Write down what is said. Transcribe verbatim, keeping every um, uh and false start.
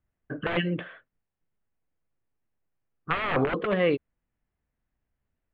Trend. हाँ वो तो है ही।